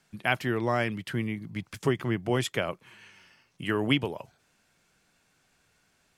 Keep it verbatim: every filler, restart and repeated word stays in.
after your line between you before you can be a Boy Scout, you're a Webelow.